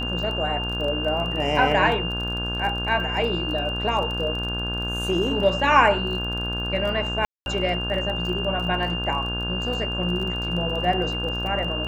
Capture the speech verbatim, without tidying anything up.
usato Apple, eh. avrai, a, avrai il cloud. Sì. Tu lo sai che non è facile, per esempio ti dico una banalità, non so se con l'ultimo modello si può fare, ma non